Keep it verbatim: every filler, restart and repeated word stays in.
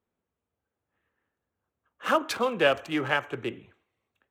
How tone deaf do you have to be?